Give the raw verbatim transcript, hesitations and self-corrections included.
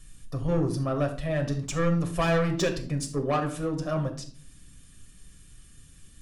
the hose in my left hand and turned the fiery jet against the water-filled helmet.